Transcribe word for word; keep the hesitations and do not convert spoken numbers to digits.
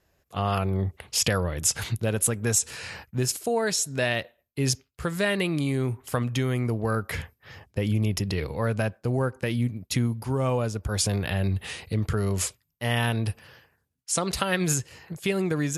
on steroids, that it's like this, this force that is preventing you from doing the work that you need to do, or that the work that you to grow as a person and improve. And sometimes feeling the res-